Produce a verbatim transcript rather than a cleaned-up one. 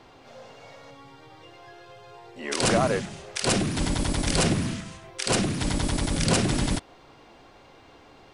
You got it.